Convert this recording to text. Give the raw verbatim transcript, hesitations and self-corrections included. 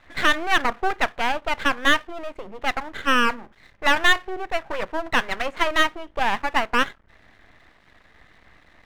ฉันเนี่ยมาพูดกับแกแกทำหน้าที่ในสิ่งที่แกต้องทำแล้วหน้าที่ที่ไปคุยกับผู้กำกับเนี่ยไม่ใช่หน้าที่แกเข้าใจปะ